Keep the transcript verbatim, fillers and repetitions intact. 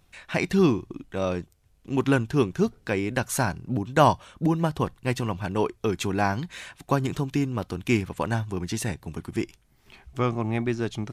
Hãy thử uh, một lần thưởng thức cái đặc sản bún đỏ Buôn Ma Thuột ngay trong lòng Hà Nội ở Chùa Láng qua những thông tin mà Tuấn Kỳ và Võ Nam vừa mới chia sẻ cùng với quý vị. Vâng, còn ngay bây giờ chúng ta